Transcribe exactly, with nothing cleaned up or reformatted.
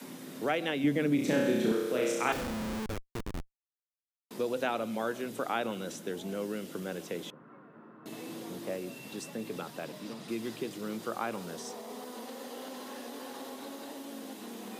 Right now, you're going to be tempted to replace idleness. But without a margin for idleness, there's no room for meditation. Okay? Just think about that. If you don't give your kids room for idleness,